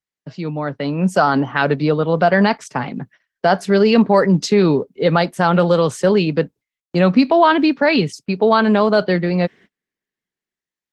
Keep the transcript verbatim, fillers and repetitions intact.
a few more things on how to be a little better next time. That's really important too. It might sound a little silly, but you know, people want to be praised. People want to know that they're doing a